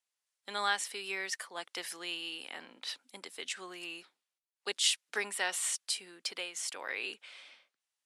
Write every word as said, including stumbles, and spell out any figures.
in the last few years, collectively and individually, which brings us to today's story.